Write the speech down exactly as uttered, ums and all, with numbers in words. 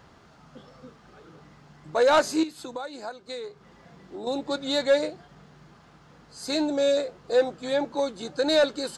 बयासी सूबाई हल्के उनको दिए गए। सिंध में एम क्यू एम को जितने हल्के